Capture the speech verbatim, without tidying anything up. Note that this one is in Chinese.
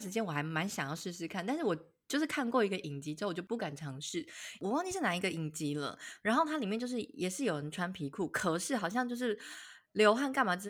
时间我还蛮想要试试看，但是我就是看过一个影集之后我就不敢尝试，我忘记是哪一个影集了，然后它里面就是也是有人穿皮裤，可是好像就是流汗干嘛之